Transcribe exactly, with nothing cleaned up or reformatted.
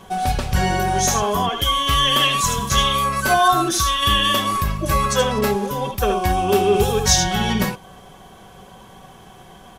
杀一次金风行，无争无得其